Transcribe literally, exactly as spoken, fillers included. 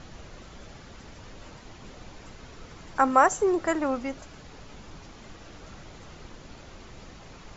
а масленника любит